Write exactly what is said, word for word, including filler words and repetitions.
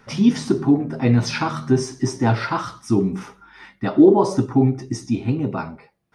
tiefste Punkt eines Schachtes ist der Schachtsumpf, der oberste Punkt ist die Hängebank.